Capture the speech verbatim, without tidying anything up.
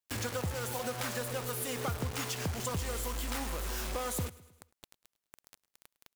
Je te fais un son de plus, j'espère que c'est pas trop kitsch. Pour changer un son qui move, pas un son